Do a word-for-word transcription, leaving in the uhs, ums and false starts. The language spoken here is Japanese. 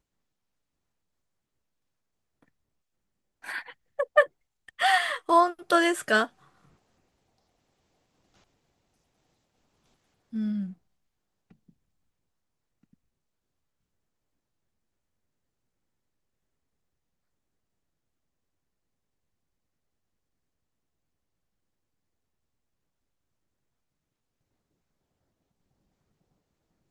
本当ですか？うん。